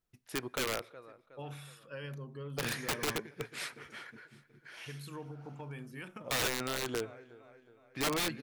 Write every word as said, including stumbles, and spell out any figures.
Bitti bu kadar. Bu kadar. Of evet o gözlüklü araba. Hepsi Robocop'a benziyor. Aynen öyle. Bir de böyle